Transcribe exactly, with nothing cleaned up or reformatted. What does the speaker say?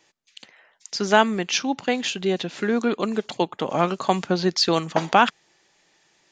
Zusammen mit Schubring studierte Flügel ungedruckte Orgelkompositionen von Bach.